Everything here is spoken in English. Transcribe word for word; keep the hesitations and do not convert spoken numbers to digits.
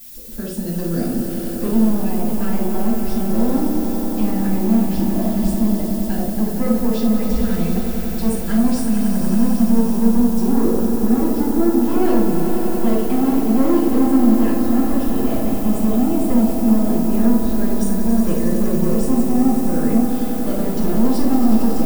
person in the room. But you know what? I love people, and I love people. I spend a, a good portion of my time just understanding what people really do. What do people give? Like, and it really isn't that complicated. As long as they feel like they're part of something bigger, their voice is being heard, that their daughters are going to